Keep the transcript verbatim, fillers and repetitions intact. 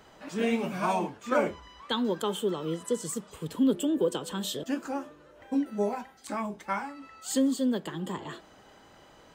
真好吃。当我告诉老爷子这只是普通的中国早餐时，这个中国早餐，深深的感慨啊。